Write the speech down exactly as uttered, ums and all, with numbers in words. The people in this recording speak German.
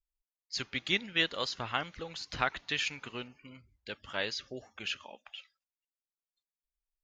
Zu Beginn wird aus verhandlungstaktischen Gründen der Preis hochgeschraubt.